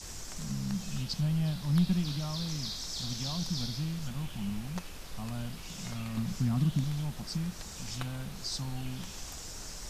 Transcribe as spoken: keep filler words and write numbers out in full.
Nicméně oni tedy udělali, udělali tu verzi Medal of Honor, ale to jádro týmu mělo pocit, že jsou